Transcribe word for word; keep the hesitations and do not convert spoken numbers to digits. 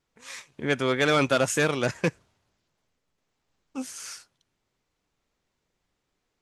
Y me tuve que levantar a hacerla.